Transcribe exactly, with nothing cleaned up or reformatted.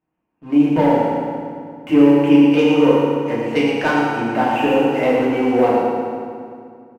Nipon, Teo Kim Eng Road and Sengkang Industrial Avenue one.